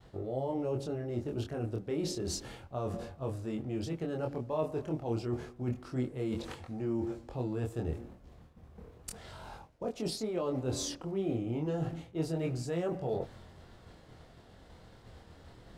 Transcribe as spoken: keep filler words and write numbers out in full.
long notes underneath. It was kind of the basis of, of the music, and then up above the composer would create new polyphony. What you see on the screen is an example